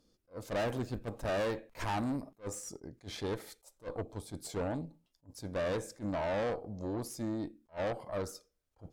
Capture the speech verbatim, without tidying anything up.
Freiheitliche Partei kann das Geschäft der Opposition und sie weiß genau, wo sie auch als